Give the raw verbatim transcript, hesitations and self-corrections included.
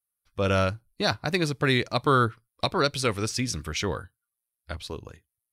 But uh, yeah, I think it's a pretty upper upper episode for this season for sure. Absolutely.